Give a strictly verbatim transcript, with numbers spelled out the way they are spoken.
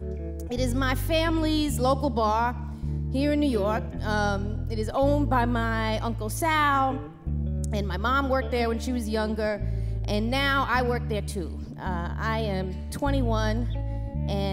It is my family's local bar here in New York. Um, it is owned by my Uncle Sal, and my mom worked there when she was younger, and now I work there too. Uh, I am twenty-one, and